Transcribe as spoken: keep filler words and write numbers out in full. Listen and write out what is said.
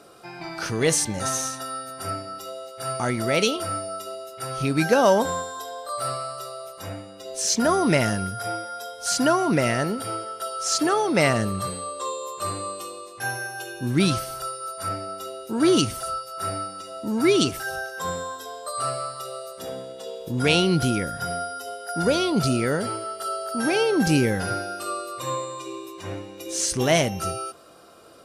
Christmas. Are you ready? Here we go. Snowman, snowman, snowman. Wreath, wreath, wreath. Reindeer, reindeer, reindeer. Sled,